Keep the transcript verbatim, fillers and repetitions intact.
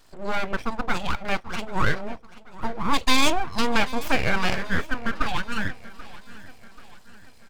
Giờ mà không có bảo quản là không ăn hoạn, không có hơi án, nhưng mà thực sự là rửa xong nó hoạn à.